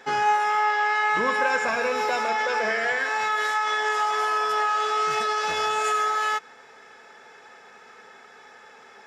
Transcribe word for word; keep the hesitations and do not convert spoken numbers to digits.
दूसरा सायरन का मतलब है